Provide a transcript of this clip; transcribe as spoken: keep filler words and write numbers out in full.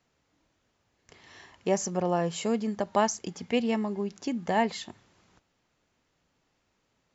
я собрала еще один топаз и теперь я могу идти дальше